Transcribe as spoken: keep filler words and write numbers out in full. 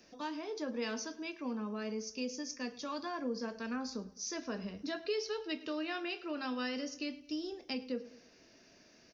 मौका है जब रियासत में कोरोना वायरस केसेस का चौदह रोजा तनासुब सिफर है, जबकि इस वक्त विक्टोरिया में कोरोना वायरस के तीन एक्टिव